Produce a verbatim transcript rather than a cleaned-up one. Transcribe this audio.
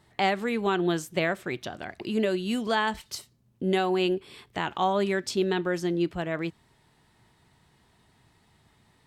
Everyone was there for each other. You know, you left knowing that all your team members and you put everything